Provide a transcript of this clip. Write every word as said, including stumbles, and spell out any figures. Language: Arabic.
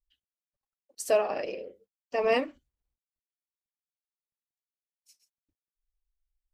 بصراحة يعني. تمام.